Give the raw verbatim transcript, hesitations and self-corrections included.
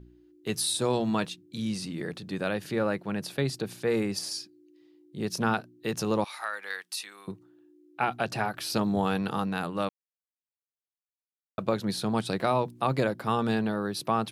it's so much easier to do that. I feel like when it's face-to-face, it's not, it's a little harder to a- attack someone on that level. It bugs me so much. Like, I'll, I'll get a comment or a response